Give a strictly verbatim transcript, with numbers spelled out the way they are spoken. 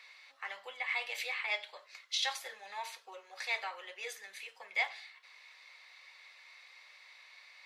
على كل حاجة في حياتكم. الشخص المنافق والمخادع واللي بيظلم فيكم ده